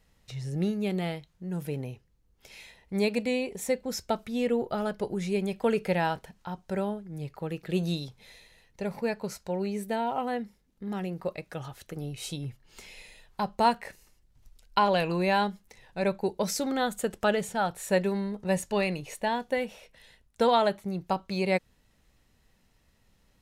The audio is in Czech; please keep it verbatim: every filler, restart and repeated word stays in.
Zmíněné noviny. Někdy se kus papíru ale použije několikrát a pro několik lidí. Trochu jako spolujízda, ale malinko ekelhaftnější. A pak, aleluja, roku osmnáct set padesát sedm ve Spojených státech toaletní papír